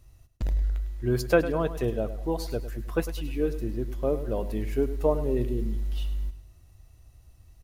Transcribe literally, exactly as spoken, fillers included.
Le stadion était la course la plus prestigieuse des épreuves lors des Jeux panhelléniques.